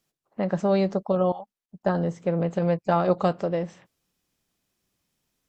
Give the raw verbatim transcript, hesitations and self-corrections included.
なんかそういうところ行ったんですけど、めちゃめちゃ良かったです。